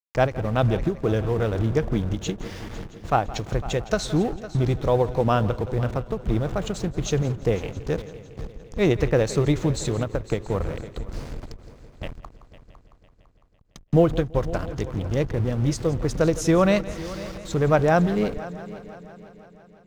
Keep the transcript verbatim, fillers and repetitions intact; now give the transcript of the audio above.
che non abbia più quell'errore alla riga quindici, faccio freccetta su, mi ritrovo il comando che ho appena fatto prima e faccio semplicemente Enter e vedete che adesso rifunziona perché è corretto. Ecco. Molto importante quindi, eh, che abbiamo visto in questa lezione sulle variabili